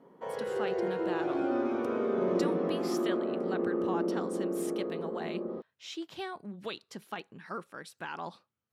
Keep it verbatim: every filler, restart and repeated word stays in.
To fight in a battle. Don't be silly, Leopard Paw tells him, skipping away. She can't wait to fight in her first battle.